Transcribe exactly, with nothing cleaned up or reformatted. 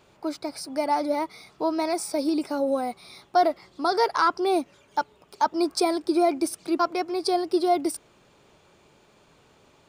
कुछ टेक्स्ट वगैरह जो है वो मैंने सही लिखा हुआ है। पर मगर आपने अप, अपने चैनल की जो है डिस्क्रिप आपने अपने चैनल की जो है